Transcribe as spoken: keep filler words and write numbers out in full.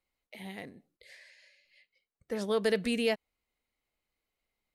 and there's a little bit of B D S